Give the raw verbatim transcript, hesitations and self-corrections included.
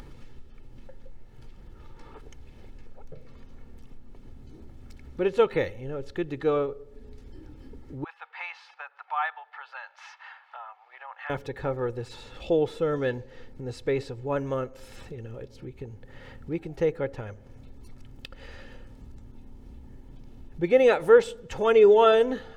But it's okay. You know, it's good to go with the pace that the Bible presents. Um, we don't have to cover this whole sermon in the space of one month. You know, it's we can we can take our time. Beginning at verse twenty-one